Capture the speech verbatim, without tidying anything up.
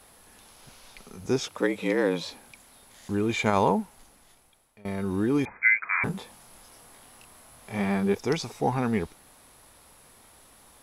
This creek here is really shallow and really current. And if there's a four hundred meter